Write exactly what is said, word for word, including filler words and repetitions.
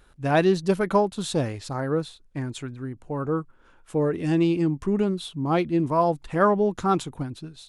"That is difficult to say, Cyrus," answered the reporter, "for any imprudence might involve terrible consequences.